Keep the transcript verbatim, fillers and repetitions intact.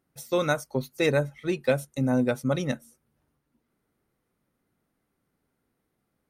Zonas costeras ricas en algas marinas.